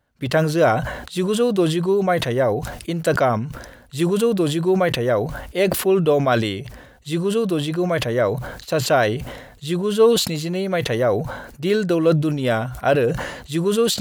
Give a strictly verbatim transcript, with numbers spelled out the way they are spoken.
बिथांजोआ जिगुजौ द'जिगु मायथाइयाव इंतकाम, जिगुजौ द'जिगु मायथाइयाव एक फूल दो माली, जिगुजौ द'जिगु मायथाइयाव सचाई, जिगुजौ स्निजिनै मायथाइयाव दिल दौलत दुनिया आरो जिगुजौ